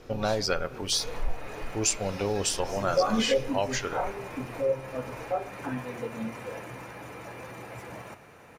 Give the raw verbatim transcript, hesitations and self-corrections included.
اون نگذره، پوست پوست مونده و استخون ازش آب شده.